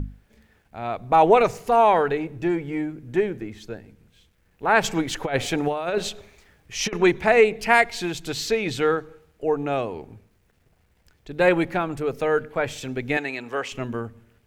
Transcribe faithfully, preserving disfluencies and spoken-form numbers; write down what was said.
Uh, by what authority do you do these things? Last week's question was, should we pay taxes to Caesar or no? Today we come to a third question beginning in verse number